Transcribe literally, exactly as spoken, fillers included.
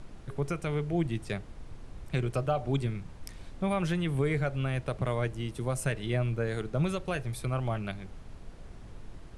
Вот это вы будете. Я говорю, тогда будем. Ну вам же невыгодно это проводить, у вас аренда. Я говорю, да мы заплатим, все нормально.